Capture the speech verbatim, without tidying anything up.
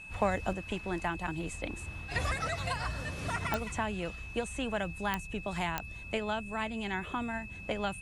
support of the people in downtown Hastings. I will tell you, you'll see what a blast people have. They love riding in our Hummer. They love